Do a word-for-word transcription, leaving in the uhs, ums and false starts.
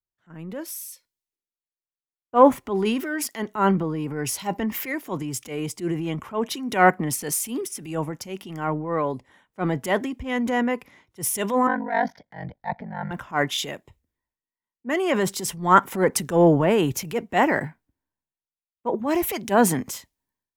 behind us. Both believers and unbelievers have been fearful these days due to the encroaching darkness that seems to be overtaking our world, from a deadly pandemic to civil unrest and economic hardship. Many of us just want for it to go away, to get better. But what if it doesn't?